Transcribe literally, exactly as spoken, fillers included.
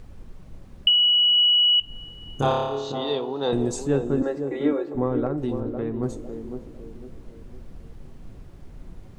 Ah, sí, de una. En estos días pues me escribo, estamos hablando y nos vemos.